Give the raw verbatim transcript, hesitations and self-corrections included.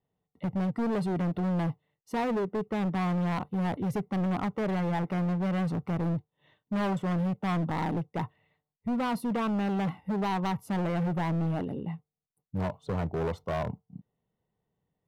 että meidän kylläisyyden tunne säilyy pitempään ja, ja, ja sitten tämmöinen aterian jälkeinen verensokerin nousu on hitaampaa, eli hyvää sydämelle, hyvää vatsalle ja hyvää mielelle. No, sehän kuulostaa